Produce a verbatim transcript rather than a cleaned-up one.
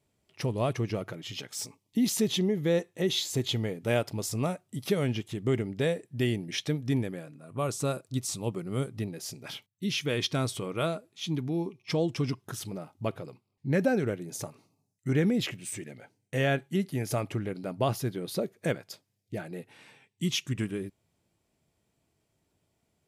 Çoluğa çocuğa karışacaksın. İş seçimi ve eş seçimi dayatmasına iki önceki bölümde değinmiştim. Dinlemeyenler varsa gitsin o bölümü dinlesinler. İş ve eşten sonra şimdi bu çol çocuk kısmına bakalım. Neden ürer insan? Üreme içgüdüsüyle mi? Eğer ilk insan türlerinden bahsediyorsak evet. Yani içgüdülü